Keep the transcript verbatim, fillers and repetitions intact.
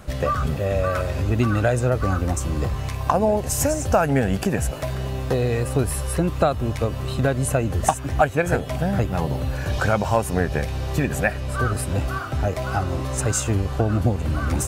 で、えー、より狙いづらくなりますんで。あのセンターに見えるの池ですか？えー、そうです。センターというか左サイドですね。あ、あれ左サイドですね。はい、なるほど。クラブハウスも入れて綺麗ですね。そうですね。はい、あの最終ホームホールになります。